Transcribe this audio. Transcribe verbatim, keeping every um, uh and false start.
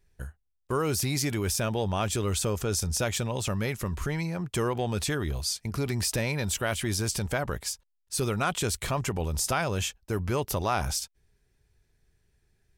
Burrow's easy-to-assemble modular sofas and sectionals are made from premium, durable materials, including stain and scratch-resistant fabrics. So they're not just comfortable and stylish, they're built to last.